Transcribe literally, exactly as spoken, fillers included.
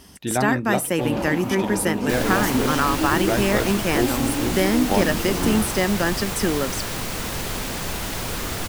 Start by saving thirty-three percent with Prime on all body care and candles. Then get a fifteen stem bunch of tulips